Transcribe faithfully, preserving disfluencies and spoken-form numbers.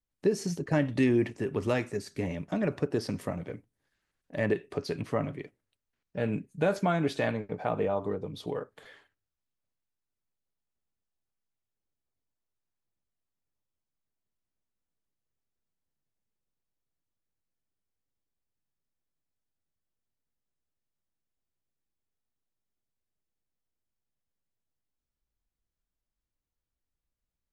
This is the kind of dude that would like this game. I'm going to put this in front of him. And it puts it in front of you. And that's my understanding of how the algorithms work.